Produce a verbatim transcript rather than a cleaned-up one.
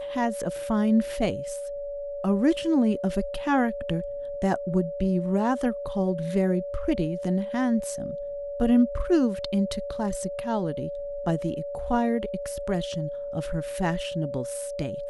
has a fine face, originally of a character that would be rather called very pretty than handsome, but improved into classicality by the acquired expression of her fashionable state.